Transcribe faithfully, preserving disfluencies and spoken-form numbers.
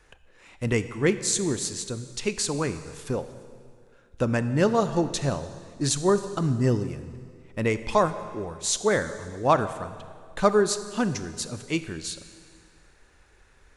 and a great sewer system takes away the filth. The Manila Hotel is worth a million, and a park or square on the waterfront covers hundreds of acres.